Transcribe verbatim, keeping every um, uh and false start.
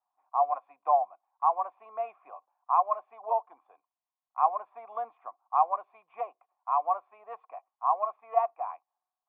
I want to see Dolman. I want to see Mayfield. I want to see Wilkinson. I want to see Lindstrom. I want to see Jake. I want to see this guy. I want to see that guy.